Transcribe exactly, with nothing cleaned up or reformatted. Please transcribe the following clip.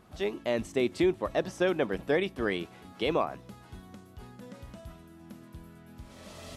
And stay tuned for episode number thirty-three. Game on!